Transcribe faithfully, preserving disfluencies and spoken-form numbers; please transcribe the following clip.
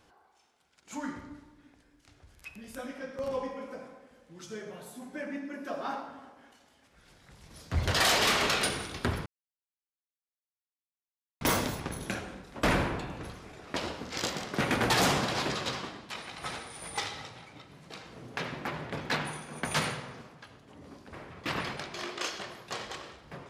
Čuj! Nisam nikad probao biti mrtav. Možda je baš super biti mrtav, a?